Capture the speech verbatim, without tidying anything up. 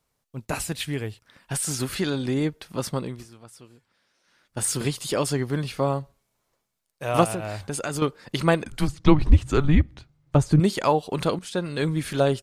Und das wird schwierig. Hast du so viel erlebt, was man irgendwie so, was so, was so richtig außergewöhnlich war? Ja. Was denn, das, also, ich meine, du hast, glaube ich, nichts erlebt, was du nicht auch unter Umständen irgendwie vielleicht